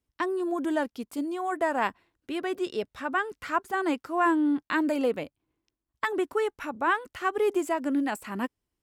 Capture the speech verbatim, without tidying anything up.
आंनि मडुलार किचेननि अर्डारआ बेबायदि एफाबां थाब जानायखौ आं आन्दायलायबाय! आं बेखौ एफाबां थाब रेडि जागोन होन्ना सानाखैमोन!